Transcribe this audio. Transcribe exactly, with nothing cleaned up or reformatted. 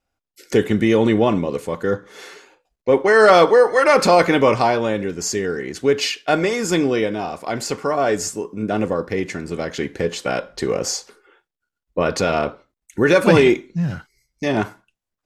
There can be only one, motherfucker. But we're uh, we're we're not talking about Highlander the series, which amazingly enough, I'm surprised none of our patrons have actually pitched that to us. But uh, we're definitely Wait, yeah yeah